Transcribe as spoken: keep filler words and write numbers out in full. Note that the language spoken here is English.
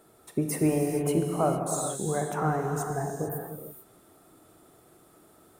between the two clubs were at times met with